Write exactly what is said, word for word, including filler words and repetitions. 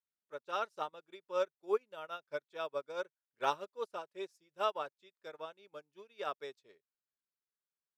પ્રચાર સામગ્રી પર કોઈ નાણાં ખર્ચ્યા વગર ગ્રાહકો સાથે સીધા વાતચીત કરવાની મંજૂરી આપે છે.